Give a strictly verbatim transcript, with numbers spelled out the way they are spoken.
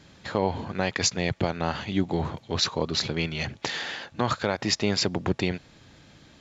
najkasneje pa na jugovzhodu Slovenije. No, hkrati s tem se bo potem